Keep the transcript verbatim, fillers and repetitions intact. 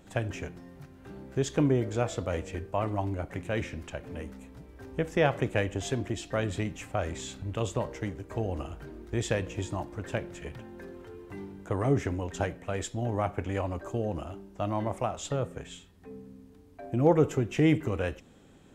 Tension. This can be exacerbated by wrong application technique. If the applicator simply sprays each face and does not treat the corner, this edge is not protected. Corrosion will take place more rapidly on a corner than on a flat surface. In order to achieve good edge